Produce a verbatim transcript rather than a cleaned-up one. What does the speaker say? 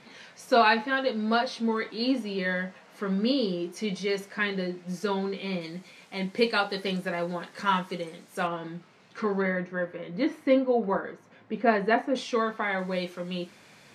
So I found it much more easier for me to just kind of zone in and pick out the things that I want. Confidence, um, career driven, just single words, because that's a surefire way for me